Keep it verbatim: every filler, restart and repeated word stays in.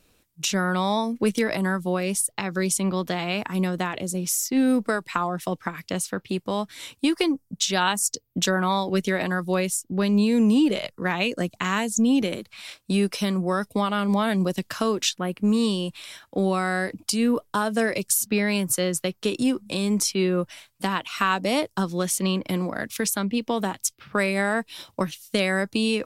journal with your inner voice every single day. I know that is a super powerful practice for people. You can just journal with your inner voice when you need it, right? Like as needed. You can work one-on-one with a coach like me, or do other experiences that get you into that habit of listening inward. For some people, that's prayer or therapy